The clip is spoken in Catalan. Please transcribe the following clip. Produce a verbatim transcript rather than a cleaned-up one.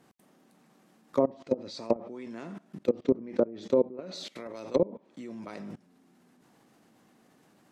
Consta de sala-cuina, dos dormitoris dobles, rebedor i un bany.